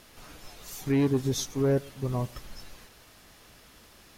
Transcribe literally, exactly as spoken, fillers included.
Free registrware do not.